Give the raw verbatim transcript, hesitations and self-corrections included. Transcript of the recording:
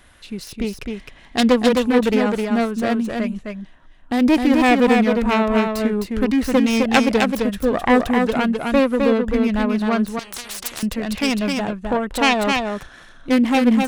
you speak, speak and of and which of nobody, nobody else knows, knows anything. anything. And if and you if have you it in your power, power to, to produce any evidence, evidence which will alter, alter the unfavorable opinion I was once entertained of that poor child, in heaven's